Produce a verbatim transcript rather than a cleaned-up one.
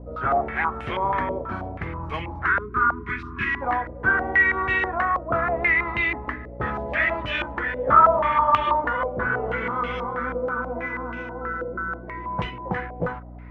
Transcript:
So helpful. Sometimes I wish they don't fade away. Changes we all know.